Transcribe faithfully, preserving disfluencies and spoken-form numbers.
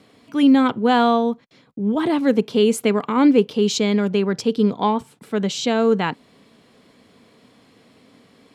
not well, whatever the case, they were on vacation or they were taking off for the show that